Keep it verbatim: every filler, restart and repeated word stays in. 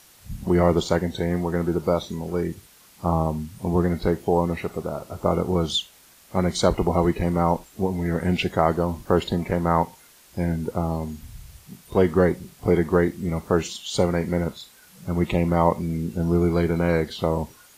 we are the second team. We're going to be the best in the league. Um, and we're going to take full ownership of that. I thought it was unacceptable how we came out when we were in Chicago. First team came out and um, played great, played a great, you know, first seven, eight minutes. And we came out and, and really laid an egg. So